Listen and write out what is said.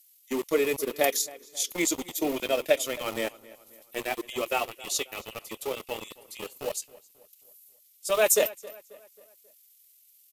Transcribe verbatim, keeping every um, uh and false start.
You would put it into the PEX, squeeze it with your tool with another PEX ring on there, and that would be your valve and your signal going up to your toilet bowl to your faucet. So that's it.